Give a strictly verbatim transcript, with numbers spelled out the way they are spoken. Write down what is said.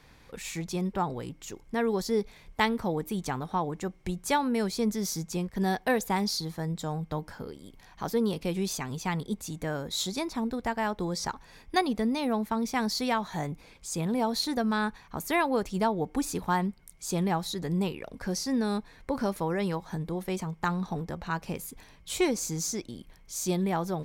时间段为主。那如果是单口我自己讲的话，我就比较没有限制时间，可能二三十分钟都可以。好，所以你也可以去想一下你一集的时间长度大概要多少。那你的内容方向是要很闲聊式的吗？好，虽然我有提到我不喜欢闲聊式的内容，可是呢，不可否认有很多非常当红的 podcast 确实是以闲聊这种